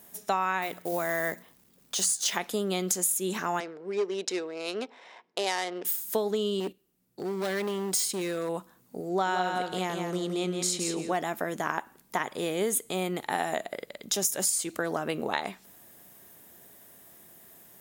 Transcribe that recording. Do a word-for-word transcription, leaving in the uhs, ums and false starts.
thought or just checking in to see how I'm really doing and fully learning to love, love and, and lean, lean into, into whatever that that is in a, just a super loving way.